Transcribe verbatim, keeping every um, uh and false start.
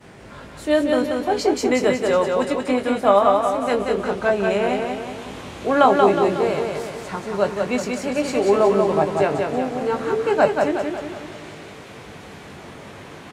수연도 훨씬 진해졌죠. 모집해줘서 생장점 가까이에 올라오고 있는데 자구가 두 개씩, 세 개씩 올라오는 거 같지 않고 그냥 한 개 같은?